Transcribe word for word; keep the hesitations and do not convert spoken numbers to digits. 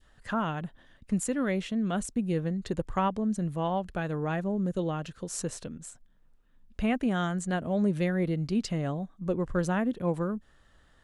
Cod, consideration must be given to the problems involved by the rival mythological systems. Pantheons not only varied in detail, but were presided over